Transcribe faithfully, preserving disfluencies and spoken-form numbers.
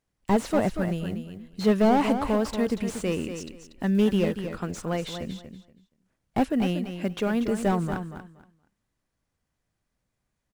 As for Eponine, Javert had caused her to be seized, a mediocre consolation. Eponine had joined Azelma.